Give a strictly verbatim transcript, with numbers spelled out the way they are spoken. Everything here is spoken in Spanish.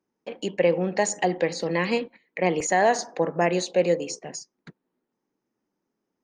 y preguntas al personaje realizadas por varios periodistas.